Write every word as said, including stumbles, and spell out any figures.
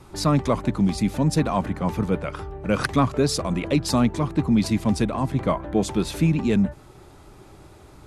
Saaiklagtekommissie van Suid-Afrika verwittig. Rig klagtes aan die Uitsaai Klagtekommissie van Suid-Afrika, posbus vier een